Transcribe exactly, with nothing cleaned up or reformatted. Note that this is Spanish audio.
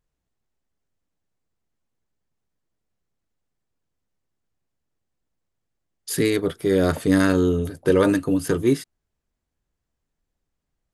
Sí, porque al final te lo venden como un servicio.